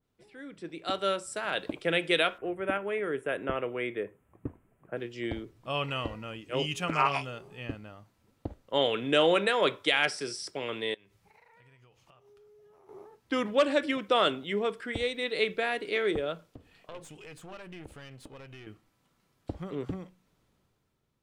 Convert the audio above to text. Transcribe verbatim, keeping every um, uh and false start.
through to the other side. Can I get up over that way, or is that not a way to... How did you... Oh, no, no. You, nope. you talking about on the... Yeah, no. Oh, no, and now a gas has spawned in. I gotta go up. Dude, what have you done? You have created a bad area. It's, it's what I do, friends. What I do. Mm.